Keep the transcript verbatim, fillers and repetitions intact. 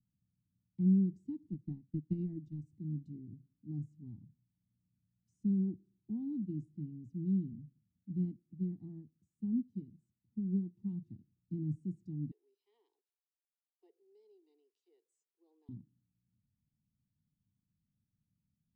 And you accept the fact that they are just going to do less well. So all of these things mean that there are some kids who will profit in a system that we have, but many, many kids will not.